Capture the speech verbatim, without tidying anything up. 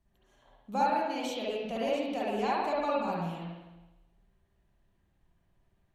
Va renéixer l'interès italià cap a Albània.